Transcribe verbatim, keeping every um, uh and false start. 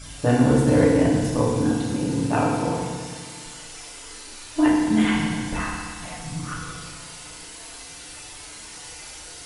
Then was there again spoken unto me without voice, What matter about them?